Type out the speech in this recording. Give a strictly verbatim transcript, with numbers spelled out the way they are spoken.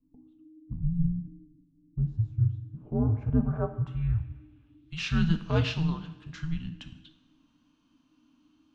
If harm should ever happen to you, be sure that I shall not have contributed to it.